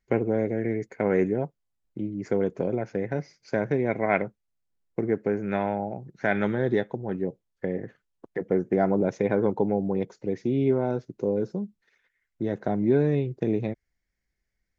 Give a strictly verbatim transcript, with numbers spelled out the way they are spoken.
perder el cabello y sobre todo las cejas, o sea, sería raro, porque pues no, o sea, no me vería como yo, que, que pues digamos las cejas son como muy expresivas y todo eso, y a cambio de inteligencia,